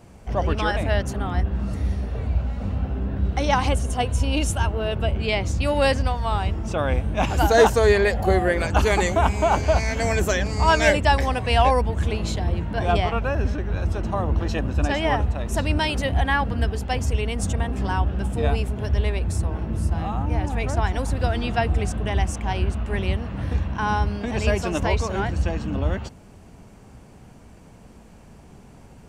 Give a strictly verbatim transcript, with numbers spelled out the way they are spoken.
Proper you might journey. have heard tonight. Yeah, I hesitate to use that word, but yes, your words are not mine. Sorry. I so saw your lip quivering, like Johnny. I don't want to say. I no. really don't want to be a horrible cliche, but yeah. Yeah, but it is. It's a horrible cliche, but it's a nice so, yeah. word it takes. So we made an album that was basically an instrumental album before yeah. we even put the lyrics on. So ah, yeah, it's very exciting. Also, we got a new vocalist called L S K, who's brilliant. Um, Who and decides he's on, on the vocal? Tonight. Who decides on the lyrics?